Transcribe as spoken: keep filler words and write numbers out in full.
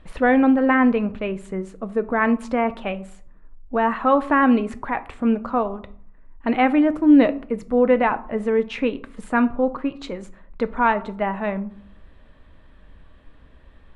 thrown on the landing places of the grand staircase, where whole families crept from the cold, and every little nook is boarded up as a retreat for some poor creatures deprived of their home.